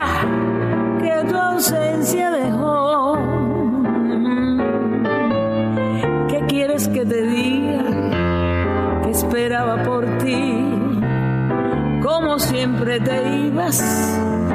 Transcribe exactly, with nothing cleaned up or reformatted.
que tu ausencia dejó. ¿Qué quieres que te diga? Que esperaba por ti, como siempre te ibas